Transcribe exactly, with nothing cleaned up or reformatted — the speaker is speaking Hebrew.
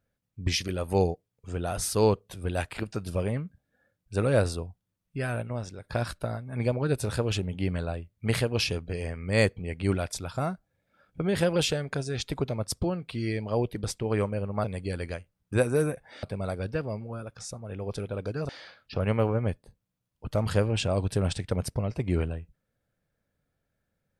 בשביל לבוא ולעשות ולהקריב את הדברים, זה לא יעזור. יאללה, נו, אז לקחת, אני גם רואה את אצל חבר'ה שמגיעים אליי, מי חבר'ה שבאמת יגיעו להצלחה, ומי חבר'ה שהם כזה השתיקו את המצפון, כי הם ראו אותי בסטורי אומר, נו מה, אני אגיע לגיא. זה, זה, זה. אתם על הגדר, ואמרו, יאללה, קסם, אני לא רוצה להיות על הגדר. עכשיו אני אומר באמת, אותם חבר'ה שרק רוצים להשתיק את המצפון, אל תגיעו אליי.